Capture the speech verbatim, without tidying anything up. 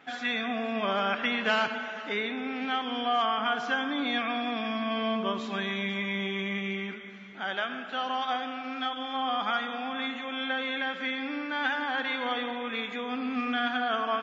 نفس واحدة إن الله سميع بصير ألم تر أن الله يولج الليل في النهار ويولج النهار